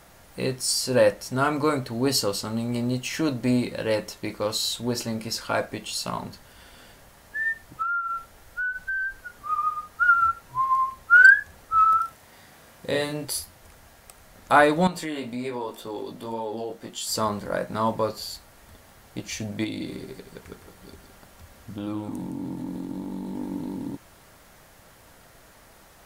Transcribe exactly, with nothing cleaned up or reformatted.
It's red. Now I'm going to whistle something and it should be red because whistling is high-pitched sound. And I won't really be able to do a low-pitched sound right now, but it should be blue.